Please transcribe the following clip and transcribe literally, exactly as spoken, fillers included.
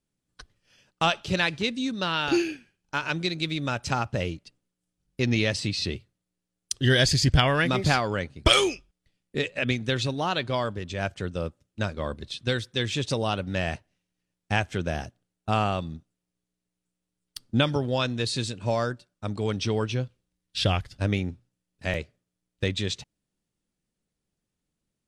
Uh, can I give you my? I'm going to give you my top eight in the S E C. Your S E C power rankings? My power rankings. Boom. I mean, there's a lot of garbage after the not garbage. There's there's just a lot of meh after that. Um, number one, this isn't hard. I'm going Georgia. Shocked. I mean, hey, they just